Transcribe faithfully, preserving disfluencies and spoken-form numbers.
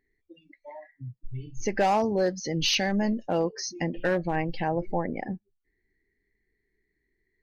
Segal lives in Sherman Oaks and Irvine, California.